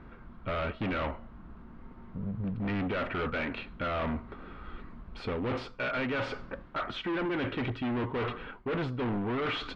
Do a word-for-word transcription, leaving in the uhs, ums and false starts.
uh, you know, named after a bank. Um, so what's, I guess, Street, I'm going to kick it to you real quick. What is the worst